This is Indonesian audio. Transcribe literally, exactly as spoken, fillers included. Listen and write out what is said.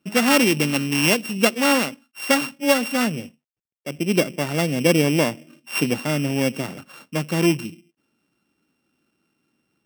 sehari dengan niat sejak malam, sah puasanya, tapi tidak pahalanya dari Allah Subhanahu wa ta'ala, maka rugi.